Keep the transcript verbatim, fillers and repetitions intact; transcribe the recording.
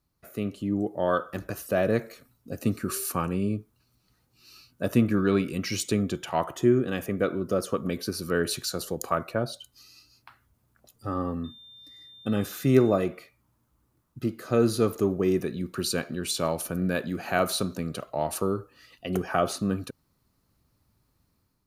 I think you are empathetic. I think you're funny. I think you're really interesting to talk to. And I think that that's what makes this a very successful podcast. Um, and I feel like because of the way that you present yourself and that you have something to offer and you have something to